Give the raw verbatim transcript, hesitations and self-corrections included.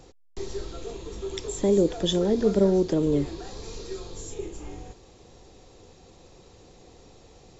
салют пожелай доброго утра мне